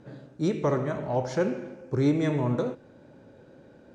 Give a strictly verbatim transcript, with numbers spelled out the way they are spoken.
ഈ പറഞ്ഞ option premium ഉണ്ട്.